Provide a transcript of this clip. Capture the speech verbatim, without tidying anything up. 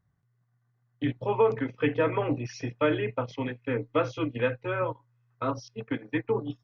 Il provoque fréquemment des céphalées par son effet vasodilateur ainsi que des étourdissements.